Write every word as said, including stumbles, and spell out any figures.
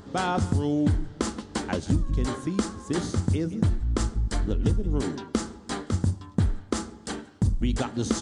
bathroom. As you can see, this is the living room. We got the